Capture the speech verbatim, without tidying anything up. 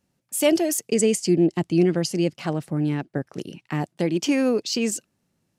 Santos is a student at the University of California, Berkeley. At thirty-two, she's